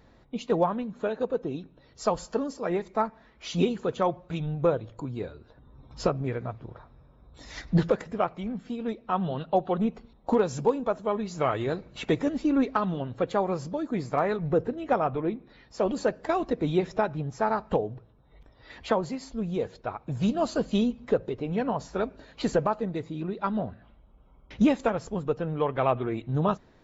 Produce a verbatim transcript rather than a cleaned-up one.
Niște oameni fără căpătâi s-au strâns la Iefta și ei făceau plimbări cu el să admire natura. După câteva timp, fiii lui Amon au pornit cu război împotriva lui Israel și pe când fiii lui Amon făceau război cu Israel, bătrânii Galadului s-au dus să caute pe Iefta din țara Tob și au zis lui Iefta: vino să fii căpetenia noastră și să batem pe fiii lui Amon. Iefta a răspuns bătrânilor Galadului: numai